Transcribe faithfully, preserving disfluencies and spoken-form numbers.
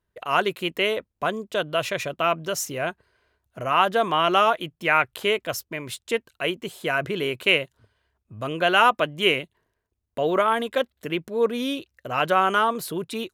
आलिखिते पञ्चदशशताब्दस्य राजमाला इत्याख्ये कस्मिँश्चित् ऐतिह्याभिलेखे बङ्गलापद्ये पौराणिकत्रिपुरीराजानां सूची उल्लिखिता।